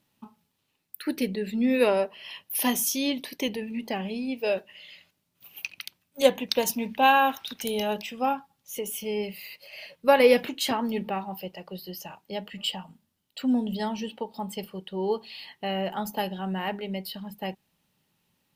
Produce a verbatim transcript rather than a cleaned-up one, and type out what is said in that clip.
Tout est devenu euh, facile, tout est devenu, t'arrives, euh, il n'y a plus de place nulle part, tout est, euh, tu vois, c'est, c'est... Voilà, il n'y a plus de charme nulle part en fait à cause de ça. Il n'y a plus de charme. Tout le monde vient juste pour prendre ses photos, euh, Instagrammables, les mettre sur Instagram.